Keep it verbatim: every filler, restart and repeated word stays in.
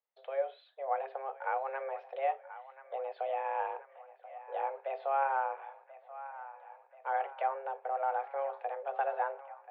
estudios, igual hacemos, hago una maestría y en eso ya, ya empiezo a, a ver qué onda, pero la verdad es que me gustaría empezar desde antes.